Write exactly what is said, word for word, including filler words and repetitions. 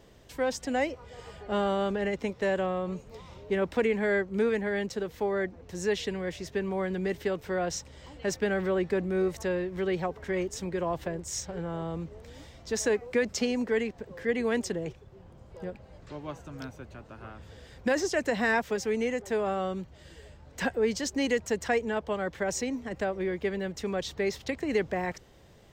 for us tonight. Um, and I think that, um, you know, putting her, moving her into the forward position where she's been more in the midfield for us has been a really good move to really help create some good offense. And um, just a good team, gritty, gritty win today. Yep. What was the message at the half? Message at the half was we needed to, um, t- we just needed to tighten up on our pressing. I thought we were giving them too much space, particularly their back.